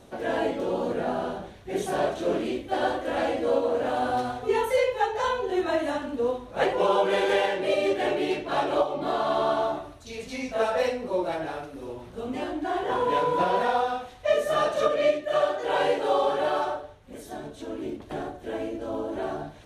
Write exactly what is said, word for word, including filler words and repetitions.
Traidora, esa cholita traidora. Y así cantando y bailando, ay pobre de mí, de mi paloma. Chichita vengo ganando, ¿dónde andará? ¿Dónde andará? Esa cholita traidora, esa cholita traidora.